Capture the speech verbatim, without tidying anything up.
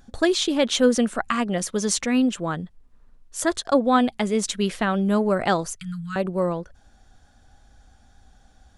The place she had chosen for Agnes was a strange one, such a one as is to be found nowhere else in the wide world.